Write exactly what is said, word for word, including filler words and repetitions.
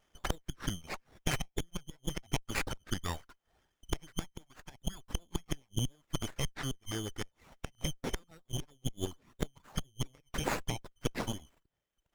America